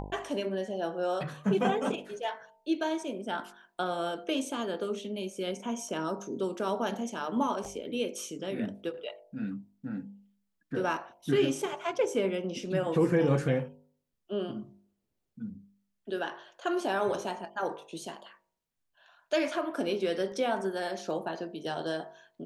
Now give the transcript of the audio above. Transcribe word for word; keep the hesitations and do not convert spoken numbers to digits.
那肯定不能吓小朋友。一般性，你像一般性，你像呃，被吓的都是那些他想要主动召唤、他想要冒险猎奇的人，嗯、对不对？嗯嗯，对, 对吧？所以吓他这些人，你是没有求锤得锤。嗯嗯，对吧？他们想让我吓他，那我就去吓他。但是他们肯定觉得这样子的手法就比较的